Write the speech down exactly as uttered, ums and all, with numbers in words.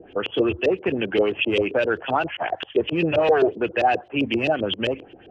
or so that they can negotiate better contracts. If you know that that P B M is making